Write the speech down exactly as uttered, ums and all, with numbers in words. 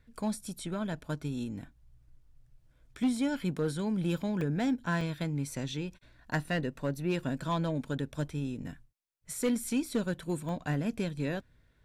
constituant la protéine. Plusieurs ribosomes liront le même A R N messager afin de produire un grand nombre de protéines. Celles-ci se retrouveront à l'intérieur